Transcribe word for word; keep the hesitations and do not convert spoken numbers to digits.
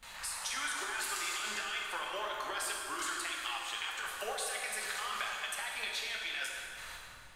Choose Grasp of the Undying for a more aggressive bruiser tank option. After four seconds in combat, attacking a champion has